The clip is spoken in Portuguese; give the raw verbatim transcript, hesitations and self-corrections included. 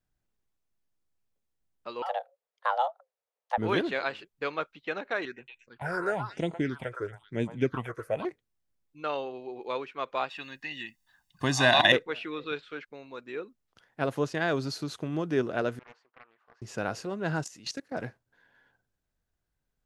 Alô? Alô? Tá me Oi, ouvindo? tinha, ach- deu uma pequena caída. Ah, não, tranquilo, tranquilo. Mas deu pra ouvir o que eu falei? Não, o- a última parte eu não entendi. Pois é, Logo aí, depois que usa as suas como modelo. ela falou assim: ah, usa SUS como modelo. Aí ela virou assim pra mim e falou assim: será se ela não é racista, cara?